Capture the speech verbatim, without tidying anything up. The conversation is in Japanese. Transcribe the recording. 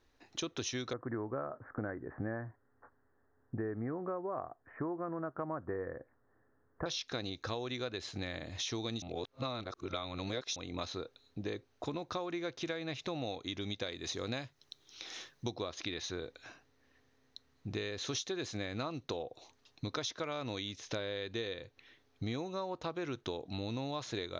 ちょっと収穫量が少ないですね。で、みょうがは生姜の仲間で、確かに香りがですね、生姜にもなく卵黄の焼きもいます。で、この香りが嫌いな人もいるみたいですよね。僕は好きです。で、そしてですね、なんと昔からの言い伝えで、みょうがを食べると物忘れが